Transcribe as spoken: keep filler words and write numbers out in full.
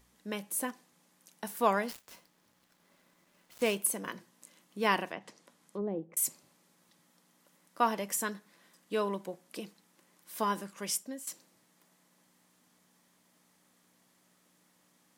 Metsä, a forest. Seitsemän. Järvet, lakes. Kahdeksan. Joulupukki, Father Christmas.